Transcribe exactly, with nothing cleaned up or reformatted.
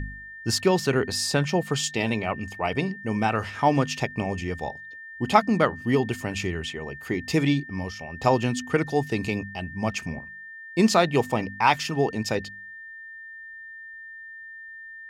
The skills that are essential for standing out and thriving, no matter how much technology evolves. We're talking about real differentiators here, like creativity, emotional intelligence, critical thinking, and much more. Inside, you'll find actionable insights